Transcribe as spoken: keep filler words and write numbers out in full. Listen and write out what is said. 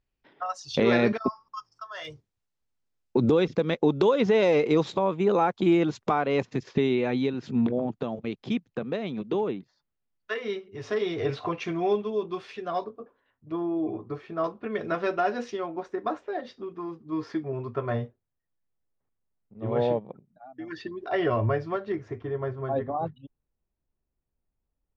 Não assistiu? É É, legal também. o dois também. O dois é. Eu só vi lá que eles parecem ser. Aí eles montam uma equipe também, o dois. Isso aí, isso aí. Eles continuam do, do final do, do, do final do primeiro. Na verdade, assim, eu gostei bastante do, do, do segundo também. Eu achei, Nova. eu achei muito. Aí, ó, mais uma dica. Você queria mais uma Mais dica? uma dica.